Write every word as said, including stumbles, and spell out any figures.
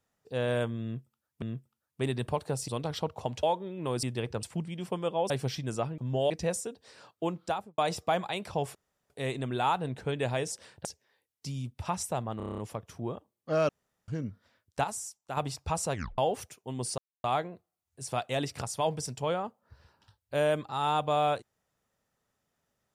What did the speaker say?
Ähm, wenn ihr den Podcast Sonntag schaut, kommt morgen neues hier direkt das Food-Video von mir raus. Da habe ich verschiedene Sachen morgen getestet. Und dafür war ich beim Einkauf äh, in einem Laden in Köln, der heißt die Pasta-Manufaktur. Ja, hin. Das, da habe ich Pasta gekauft und muss sagen, es war ehrlich krass. War auch ein bisschen teuer. Ähm, aber